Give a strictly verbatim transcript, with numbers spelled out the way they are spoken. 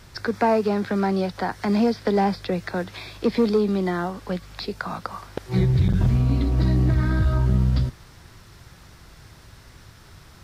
It's goodbye again from Agneta. And here's the last record, If You Leave Me Now, with Chicago. If you